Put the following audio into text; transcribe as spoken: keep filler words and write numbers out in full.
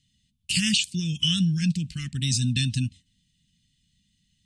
Cash flow on rental properties in Denton